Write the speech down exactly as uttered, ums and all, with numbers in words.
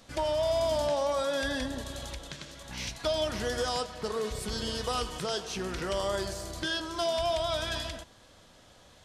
Мой, что живет трусливо за чужой спиной.